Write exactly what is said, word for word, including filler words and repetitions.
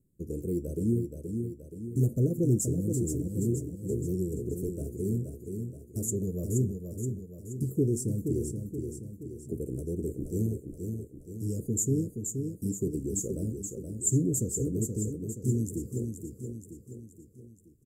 del rey Darío, la palabra del Señor se dirigió por medio del profeta Ageo a Zorobabel, hijo de Sealtiel, gobernador de Judea, y a Josué, hijo de Yosadá, sumo sacerdote, y les dijo: